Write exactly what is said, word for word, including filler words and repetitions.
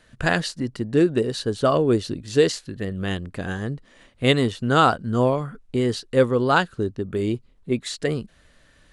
capacity to do this has always existed in mankind and is not, nor is ever likely to be, extinct.